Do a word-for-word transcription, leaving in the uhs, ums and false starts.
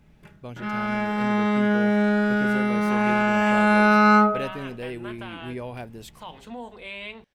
a bunch of time into the people because everybody's so busy doing projects. But at the end of the day, we we all have this